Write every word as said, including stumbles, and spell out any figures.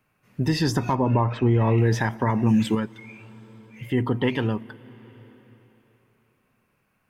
This is the pop-up box we always have problems with. If you could take a look.